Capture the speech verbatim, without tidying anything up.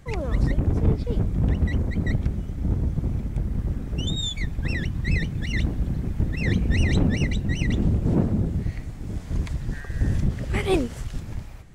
Oh, I don't see, see a sheep. Come on in.